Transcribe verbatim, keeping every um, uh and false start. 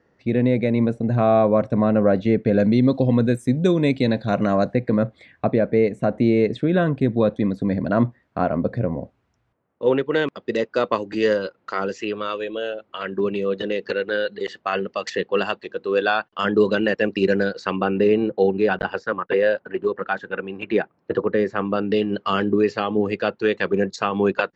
තීරණය ගැනීම සඳහා වර්තමාන රජයේ පෙළඹීම කොහොමද සිද්ධ වුණේ කියන කාරණාවත් එක්කම අපි අපේ සතියේ ශ්‍රී ලාංකේය පුවත් විමසුම එහෙමනම් ආරම්භ කරමු. ඔව් නිපුණ අපි දැක්කා පහුගිය කාල සීමාවෙම ආණ්ඩුව නියෝජනය කරන දේශපාලන පක්ෂ එකොළහක් එකතු වෙලා ආණ්ඩුව ගන්න ඇතැම් තීරණ සම්බන්ධයෙන් ඔවුන්ගේ අදහස මතය ඍජුව ප්‍රකාශ කරමින් හිටියා. එතකොට ඒ සම්බන්ධයෙන් ආණ්ඩුවේ සාමූහිකත්වයේ කැබිනට් සාමූහිකත්වය